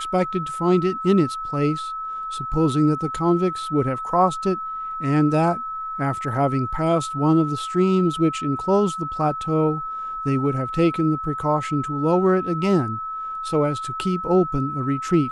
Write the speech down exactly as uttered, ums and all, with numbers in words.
expected to find it in its place, supposing that the convicts would have crossed it, and that, after having passed one of the streams which enclosed the plateau, they would have taken the precaution to lower it again, so as to keep open a retreat